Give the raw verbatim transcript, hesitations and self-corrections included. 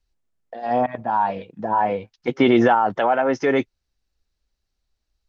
Eh, dai, dai, che ti risalta. Guarda questione